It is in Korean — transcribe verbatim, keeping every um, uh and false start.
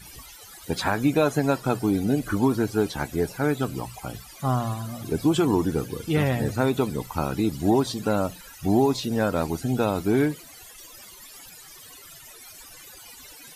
자기가 생각하고 있는 그곳에서의 자기의 사회적 역할, 아. 그러니까 소셜 롤이라고 하죠. 예. 네, 사회적 역할이 무엇이다, 무엇이냐라고 생각을